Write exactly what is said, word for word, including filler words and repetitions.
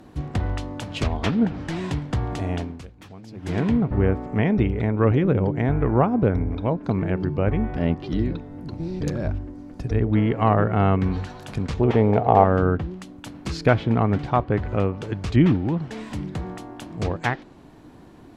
John, and once again with Mandy and Rogelio and Robin. Welcome, everybody. Thank you. Yeah. Today we are um, concluding our discussion on the topic of do or act